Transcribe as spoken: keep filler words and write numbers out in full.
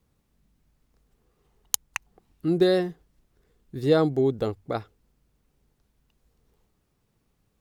Indɛ vian bɔɔ daŋkpa.